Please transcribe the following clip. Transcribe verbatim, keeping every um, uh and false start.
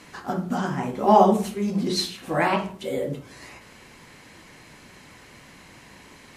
Abide, all three distracted.